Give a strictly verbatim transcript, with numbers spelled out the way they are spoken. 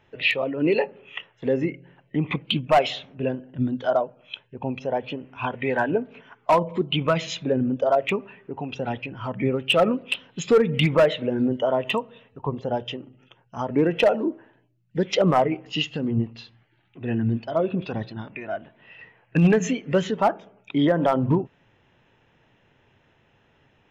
እርሻዋለሁ ይላል ስለዚህ input device ብለን የምንጠራው የኮምፒውተራችን ሃርድዌር አለ output devices ብለን የምንጠራቸው የኮምፒውተራችን ሃርድዌሮች አሉ storage device ብለን የምንጠራቸው የኮምፒውተራችን ሃርድዌሮች አሉ በተጨማሪ system unit ብለን የምንጠራው የኮምፒውተራችን ሃርድዌር አለ እነዚህ በስፋት እያንዳንዱ